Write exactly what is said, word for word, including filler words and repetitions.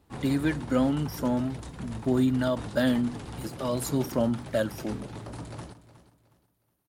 David Brown from Boina Band is also from Telford.